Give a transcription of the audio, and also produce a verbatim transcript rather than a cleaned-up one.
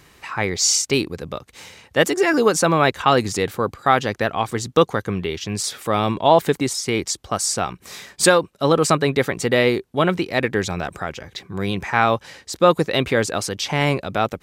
entire state with a book. That's exactly what some of my colleagues did for a project that offers book recommendations from all fifty states plus some. So, a little something different today. One of the editors on that project, Maureen Powell, spoke with N P R's Elsa Chang about the